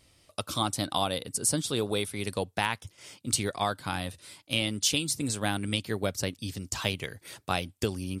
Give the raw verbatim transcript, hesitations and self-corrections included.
a content audit. It's essentially a way for you to go back into your archive and change things around and make your website even tighter by deleting